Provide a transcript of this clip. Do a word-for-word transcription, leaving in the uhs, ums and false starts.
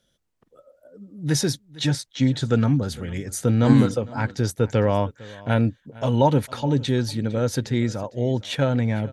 this is just due to the numbers, really. It's the numbers mm. of actors that there are. And a lot of colleges, universities are all churning out